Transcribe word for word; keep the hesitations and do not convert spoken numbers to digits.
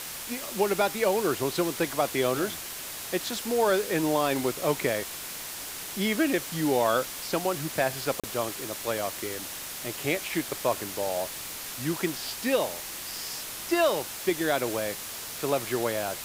What about the owners? Will someone think about the owners? It's just more in line with, okay, even if you are someone who passes up a dunk in a playoff game and can't shoot the fucking ball, you can still, still figure out a way to leverage your way out.